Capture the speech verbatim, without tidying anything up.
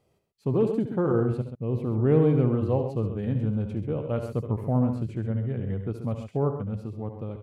So those two curves, those are really the results of the engine that you built. That's the performance that you're going to get. You get this much torque, and this is what the